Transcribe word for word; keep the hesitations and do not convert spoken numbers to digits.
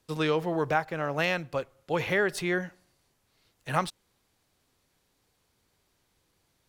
over, we're back in our land, but boy, Herod's here, and I'm